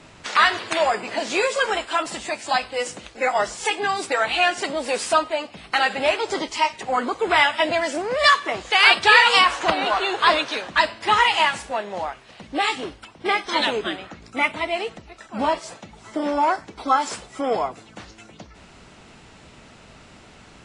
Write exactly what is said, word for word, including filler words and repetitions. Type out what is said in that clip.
I'm floored, because usually when it comes to tricks like this, there are signals, there are hand signals, there's something, and I've been able to detect or look around, and there is nothing. Thank I've got to ask one more. Thank you, thank you. I've got to ask one more. Maggie, Magpie Baby. Honey. Magpie Baby, what's four plus four?